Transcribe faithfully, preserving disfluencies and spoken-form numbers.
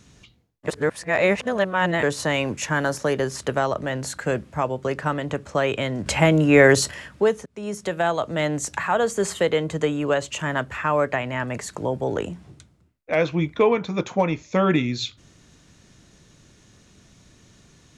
They're saying China's latest developments could probably come into play in ten years. With these developments, how does this fit into the U S China power dynamics globally? As we go into the twenty thirties,